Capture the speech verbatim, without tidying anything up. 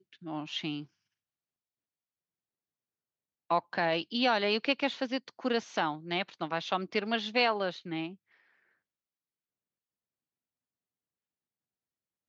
Bom, sim. Ok. E olha, e o que é que queres fazer de decoração, né? Porque não vais só meter umas velas, né?